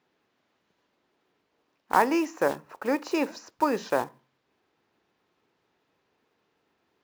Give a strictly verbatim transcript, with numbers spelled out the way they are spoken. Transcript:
алиса включи вспыша